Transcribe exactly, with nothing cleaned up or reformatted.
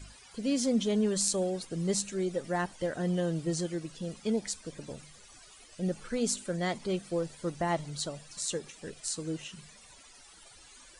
To these ingenuous souls, the mystery that wrapped their unknown visitor became inexplicable, and the priest from that day forth forbade himself to search for its solution.